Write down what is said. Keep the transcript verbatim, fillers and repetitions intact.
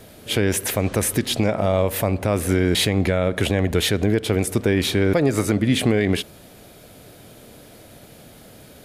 że jest fantastyczne, a fantazy sięga korzeniami do średniowiecza, więc tutaj się fajnie zazębiliśmy i myślę,